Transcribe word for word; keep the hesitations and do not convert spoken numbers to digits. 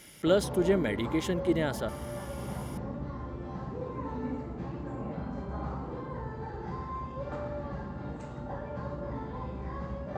Plus तुजें medication कितें आसा.